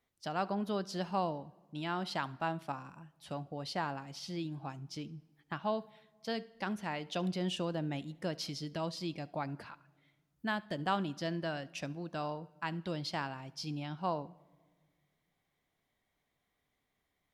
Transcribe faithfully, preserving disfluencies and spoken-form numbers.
找到工作之后，你要想办法存活下来，适应环境。然后这刚才中间说的每一个其实都是一个关卡。那等到你真的全部都安顿下来，几年后